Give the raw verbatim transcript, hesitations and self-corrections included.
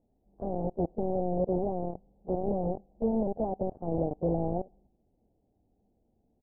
แต่ติดตัวยาหรือยาหรือมันกลายเป็นข่าวใหญ่ไปแล้ว